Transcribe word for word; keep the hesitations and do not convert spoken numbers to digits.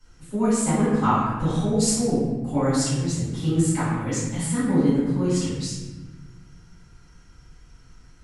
Before seven o'clock, the whole school, choristers and king's scholars, assembled in the cloisters.